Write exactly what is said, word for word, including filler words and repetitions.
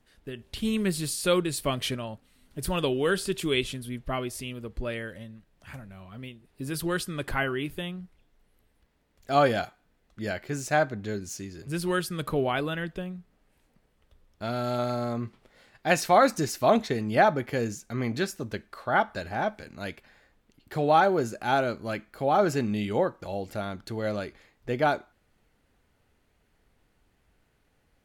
The team is just so dysfunctional. It's one of the worst situations we've probably seen with a player. And I don't know. I mean, is this worse than the Kyrie thing? Oh, yeah. Yeah, because it's happened during the season. Is this worse than the Kawhi Leonard thing? Um, as far as dysfunction, yeah, because, I mean, just the, the crap that happened. Like, Kawhi was out of, like, Kawhi was in New York the whole time to where, like, they got